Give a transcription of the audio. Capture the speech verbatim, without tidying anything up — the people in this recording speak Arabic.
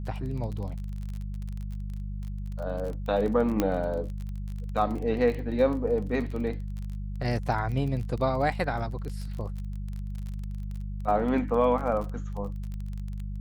تحليل موضوعي. آه، تقريبا آه، تعمي... إيه هي كانت الإجابة ب- ب بتقول إيه؟ آه تعميم انطباع واحد على باقي الصفات. تعميم انطباع واحد على باقي الصفات.